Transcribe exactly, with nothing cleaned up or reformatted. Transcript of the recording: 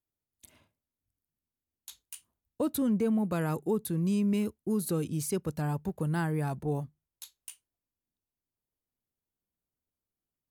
Otu nde mụbara otu n'ime ụzọ ise pụtara puku narị abụọ.